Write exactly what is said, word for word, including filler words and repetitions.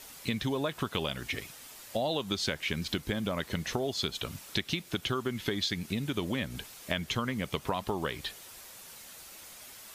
into electrical energy. All of the sections depend on a control system to keep the turbine facing into the wind and turning at the proper rate.